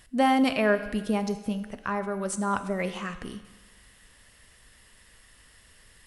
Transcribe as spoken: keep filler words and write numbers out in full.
Then Eric began to think that Ira was not very happy.